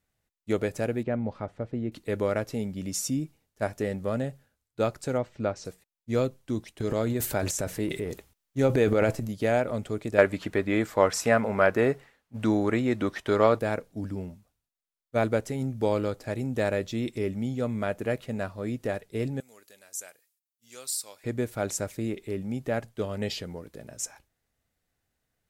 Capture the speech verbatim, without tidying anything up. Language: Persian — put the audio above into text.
یا بهتره بگم مخفف یک عبارت انگلیسی تحت عنوان Doctor of Philosophy یا دکترای فلسفه علم، یا به عبارت دیگر آنطور که در ویکی‌پدیای فارسی هم اومده دوره دکترا در علوم. و البته این بالاترین درجه علمی یا مدرک نهایی در علم مورد نظره یا صاحب فلسفه علمی در دانش مورد نظر.